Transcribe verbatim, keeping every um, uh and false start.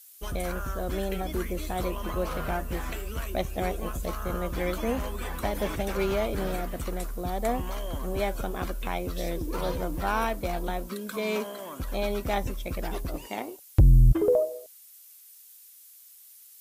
And so me and hubby decided to go check out this restaurant in Clifton, New Jersey. So I had the sangria and we had the pina colada, and we had some appetizers. It was a vibe. They had live D Js, and you guys should check it out, okay?